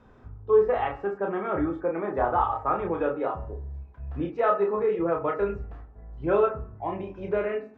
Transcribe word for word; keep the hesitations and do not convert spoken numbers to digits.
तो इसे एक्सेस करने में और यूज करने में ज्यादा आसानी हो जाती है आपको। नीचे आप देखोगे you have buttons here on the either and,